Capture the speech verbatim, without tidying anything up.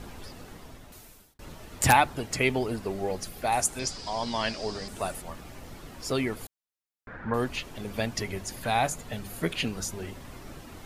Tap the Table is the world's fastest online ordering platform. Sell your merch and event tickets fast and frictionlessly